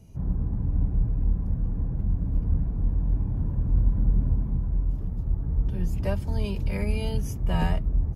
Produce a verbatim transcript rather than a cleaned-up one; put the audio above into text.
There's definitely areas that